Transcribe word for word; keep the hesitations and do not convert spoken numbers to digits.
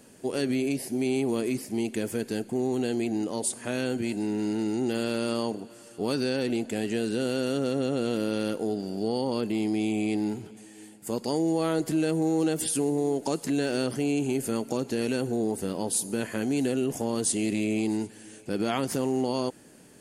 بإثمي وإثمك فتكون من أصحاب النار وذلك جزاء الظالمين. فطوعت له نفسه قتل أخيه فقتله فأصبح من الخاسرين. فبعث الله